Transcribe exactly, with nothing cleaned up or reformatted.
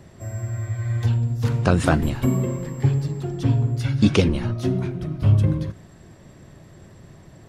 Tanzania y Kenia.